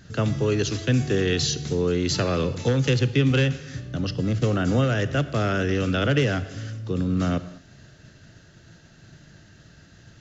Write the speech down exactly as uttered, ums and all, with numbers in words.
Campo y de sus gentes, hoy sábado once de septiembre, damos comienzo a una nueva etapa de Onda Agraria con una